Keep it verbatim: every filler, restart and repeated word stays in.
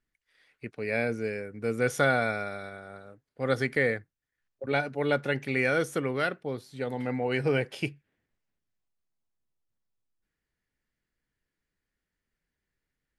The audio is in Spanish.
Y pues ya desde, desde esa, por así que, por la, por la tranquilidad de este lugar, pues yo no me he movido de aquí.